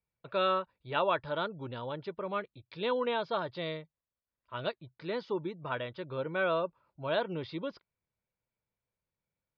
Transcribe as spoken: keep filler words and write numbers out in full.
नाका ह्या वाठारांत गुन्यांवाचें प्रमाण इतलें उणें आसा हाचें. हांगां इतलें सोबीत भाड्याचें घर मेळप म्हळ्यार नशीबच.